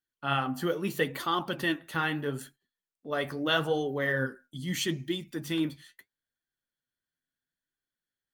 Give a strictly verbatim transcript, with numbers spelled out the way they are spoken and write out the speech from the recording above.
um, to at least a competent kind of like level where you should beat the teams.